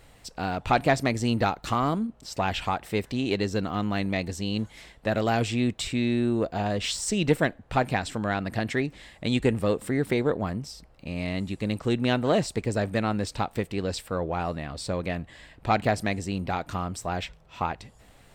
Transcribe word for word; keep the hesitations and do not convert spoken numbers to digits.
Uh, podcastmagazine.com slash hot 50. It is an online magazine that allows you to uh, see different podcasts from around the country, and you can vote for your favorite ones, and you can include me on the list because I've been on this top fifty list for a while now. So again, podcastmagazine.com slash hot